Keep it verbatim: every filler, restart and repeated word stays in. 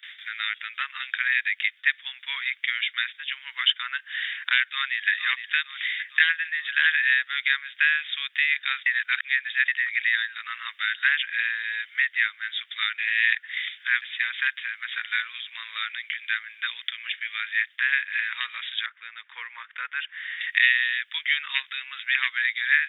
Ardından Ankara'ya da gitti. Pompeo ilk görüşmesini Cumhurbaşkanı Erdoğan ile yaptı. Değerli dinleyiciler, bölgemizde Suudi gazı ile ile ilgili yayınlanan haberler medya mensupları ve siyaset meseleleri uzmanlarının gündeminde oturmuş bir vaziyette hala sıcaklığını korumaktadır. Bugün aldığımız bir habere göre